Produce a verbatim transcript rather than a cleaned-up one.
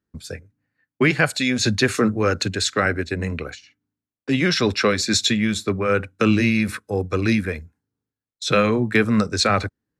something, we have to use a different word to describe it in English. The usual choice is to use the word believe or believing. So, given that this article